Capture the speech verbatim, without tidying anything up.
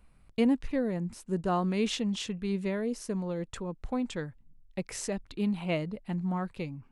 In appearance, the Dalmatian should be very similar to a pointer, except in head and marking.